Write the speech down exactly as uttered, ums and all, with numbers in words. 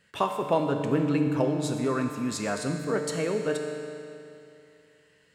Puff upon the dwindling coals of your enthusiasm for a tale that